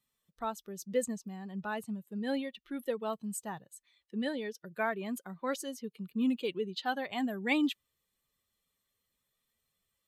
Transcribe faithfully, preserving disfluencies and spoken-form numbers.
a prosperous businessman and buys him a familiar to prove their wealth and status. Familiars, or guardians, are horses who can communicate with each other and their range